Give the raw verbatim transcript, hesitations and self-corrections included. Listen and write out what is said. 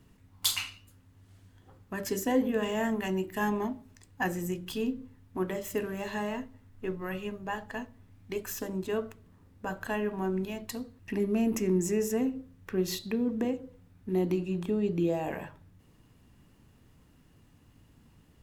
Wachezaji wa Yanga ni kama Aziz Ki, Mudathir Yahya, Ibrahim Baka, Dickson Job, Bakari Mwamnyeto, Clement Mzize, Prince Dube na Djigui Diarra.